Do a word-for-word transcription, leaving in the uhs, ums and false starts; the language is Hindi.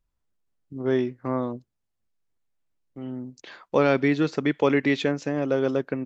वही हाँ। हम्म। और अभी जो सभी पॉलिटिशियंस हैं अलग अलग